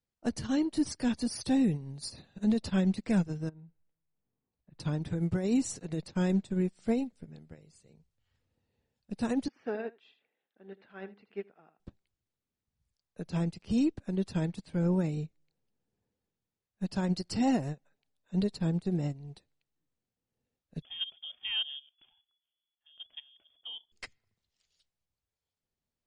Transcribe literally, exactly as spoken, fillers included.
A time to scatter stones and a time to gather them. A time to embrace and a time to refrain from embracing. A time to search and a time to give up. A time to keep and a time to throw away. A time to tear and a time to mend. A